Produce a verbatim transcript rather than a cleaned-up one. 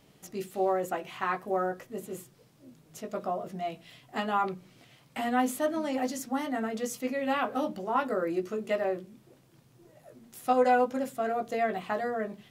Before is like hack work. This is typical of me. And um, and I suddenly, I just went and I just figured it out. Oh, Blogger, you put get a photo, put a photo up there and a header, and